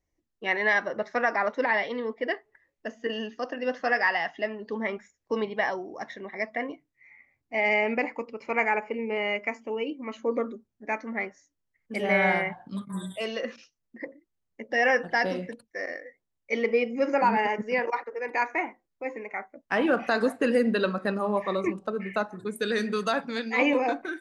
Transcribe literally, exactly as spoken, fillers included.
يعني انا ب- بتفرج على طول على انمي وكده، بس الفتره دي بتفرج على افلام لتوم هانكس، كوميدي بقى واكشن وحاجات تانية. آه، امبارح كنت بتفرج على فيلم كاستاوي، مشهور برضو بتاع توم هانكس. ال يا مم. ال الطياره بتاعته عارفاه. بتت... اللي بي- بيفضل على جزيره لوحده كده، انت عارفاها كويس انك عارفه. ايوه، بتاع جوزة الهند لما كان هو خلاص مرتبط بتاعة جوزة الهند وضاعت منه. ايوه